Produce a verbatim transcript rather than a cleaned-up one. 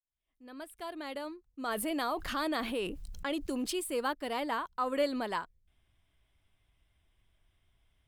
नमस्कार मॅडम, माझे नाव खान आहे आणि तुमची सेवा करायला आवडेल मला.